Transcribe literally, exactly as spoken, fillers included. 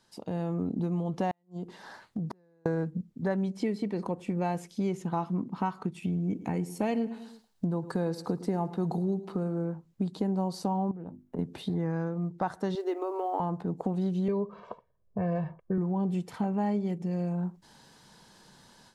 euh, de montagne, de, d'amitié aussi, parce que quand tu vas skier, c'est rare, rare que tu y ailles seul. Donc, euh, ce côté un peu groupe, euh, week-end ensemble, et puis euh, partager des moments un peu conviviaux, euh, loin du travail et de,